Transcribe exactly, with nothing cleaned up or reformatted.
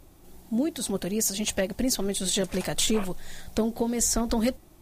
Muitos motoristas, a gente pega principalmente os de aplicativo, estão começando, estão